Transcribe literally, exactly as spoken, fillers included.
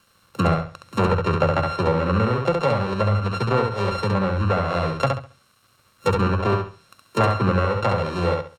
mä muutettiin takaisin Suomeen. Meillä oli koko ajan vähän, että se voi olla sellainen hyvä aika, että niin kun lapsi menee osalle luo